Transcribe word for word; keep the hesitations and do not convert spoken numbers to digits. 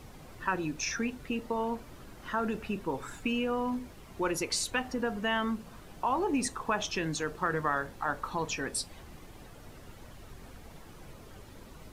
How do you treat people? How do people feel? What is expected of them? All of these questions are part of our, our culture. It's